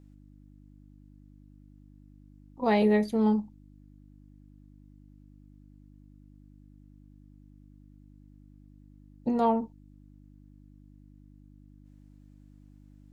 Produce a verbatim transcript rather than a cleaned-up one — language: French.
Ouais, exactement. Non.